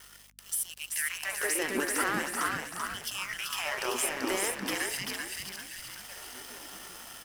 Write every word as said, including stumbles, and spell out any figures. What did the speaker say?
Present with time. Candles.